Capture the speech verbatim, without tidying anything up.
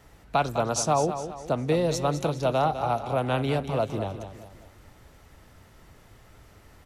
Parts de Nassau també es van traslladar a Renània-Palatinat.